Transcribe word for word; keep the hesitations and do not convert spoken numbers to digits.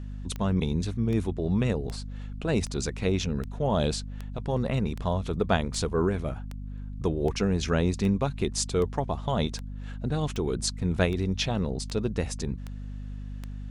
by means of movable mills, placed as occasion requires, upon any part of the banks of a river. The water is raised in buckets to a proper height, and afterwards conveyed in channels to the destined